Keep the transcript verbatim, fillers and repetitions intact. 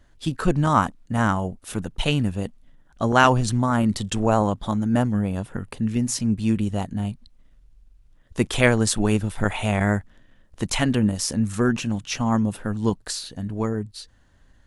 He could not, now, for the pain of it, allow his mind to dwell upon the memory of her convincing beauty that night. The careless wave of her hair, the tenderness and virginal charm of her looks and words.